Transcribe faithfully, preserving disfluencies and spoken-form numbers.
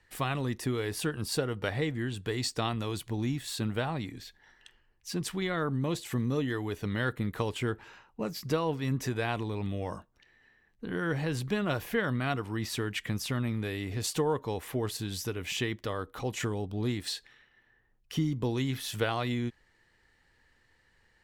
finally to a certain set of behaviors based on those beliefs and values. Since we are most familiar with American culture, let's delve into that a little more. There has been a fair amount of research concerning the historical forces that have shaped our cultural beliefs. Key beliefs, values,